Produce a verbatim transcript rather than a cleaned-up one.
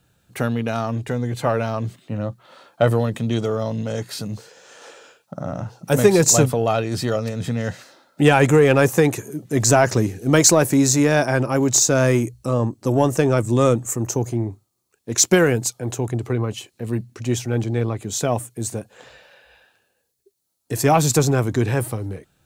turn me down, turn the guitar down. You know, everyone can do their own mix, and uh, I makes think it's life a, a lot easier on the engineer. Yeah, I agree, and I think exactly it makes life easier. And I would say um, the one thing I've learned from talking experience and talking to pretty much every producer and engineer like yourself is that if the artist doesn't have a good headphone mix,